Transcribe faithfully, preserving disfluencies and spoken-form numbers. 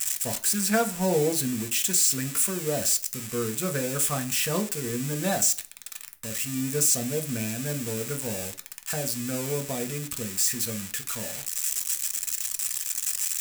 Foxes have holes in which to slink for rest. The birds of air find shelter in the nest. But he, the Son of Man and Lord of all, has no abiding place his own to call.